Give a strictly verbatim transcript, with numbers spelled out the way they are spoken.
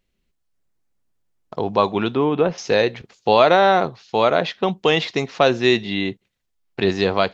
O bagulho do, do assédio. Fora, fora as campanhas que tem que fazer de preservativo